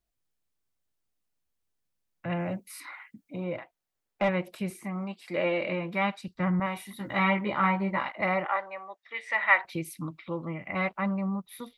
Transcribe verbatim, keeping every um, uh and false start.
Evet. Eee, evet, kesinlikle. Eee, gerçekten ben şunu söyleyeyim, eğer bir ailede eğer anne mutluysa herkes mutlu oluyor. Eğer anne mutsuz